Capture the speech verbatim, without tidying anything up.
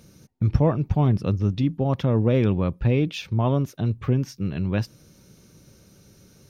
Important points on the Deepwater Rail were Page, Mullens and Princeton in West.